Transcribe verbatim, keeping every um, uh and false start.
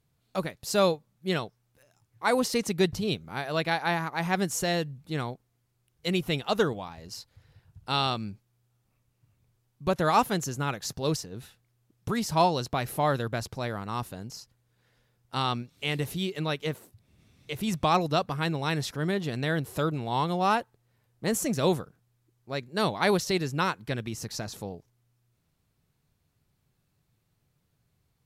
Okay, so, you know, Iowa State's a good team. I like I I, I haven't said, you know, anything otherwise. Um, but their offense is not explosive. Breece Hall is by far their best player on offense. Um, and if he and like if if he's bottled up behind the line of scrimmage and they're in third and long a lot, man, this thing's over. Like, no, Iowa State is not going to be successful.